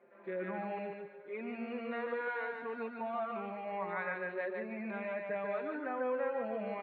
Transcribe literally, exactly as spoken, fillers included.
إنما سلطانه على الذين يتولونه